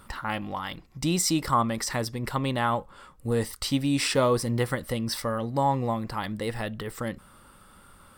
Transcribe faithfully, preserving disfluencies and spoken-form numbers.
timeline. D C Comics has been coming out with T V shows and different things for a long, long time. They've had different